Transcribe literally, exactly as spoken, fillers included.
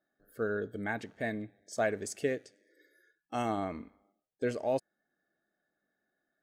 for the Magic Pen side of his kit. Um, there's also